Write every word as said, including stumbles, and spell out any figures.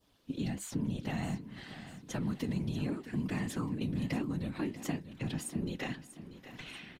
였습니다. 자, 모두는 이유 방송입니다. 문을 활짝 열었습니다.